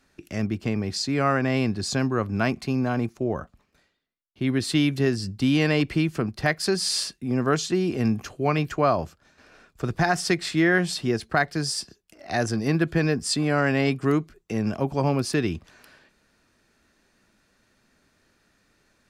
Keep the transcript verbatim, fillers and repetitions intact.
and became a C R N A in December of nineteen ninety-four. He received his D N A P from Texas University in twenty twelve. For the past six years, he has practiced as an independent C R N A group in Oklahoma City.